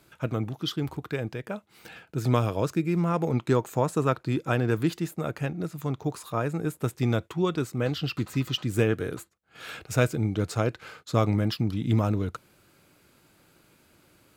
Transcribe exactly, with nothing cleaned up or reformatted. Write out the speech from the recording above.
hat man ein Buch geschrieben, Cook der Entdecker, das ich mal herausgegeben habe. Und Georg Forster sagt, die, eine der wichtigsten Erkenntnisse von Cooks Reisen ist, dass die Natur des Menschen spezifisch dieselbe ist. Das heißt, in der Zeit sagen Menschen wie Immanuel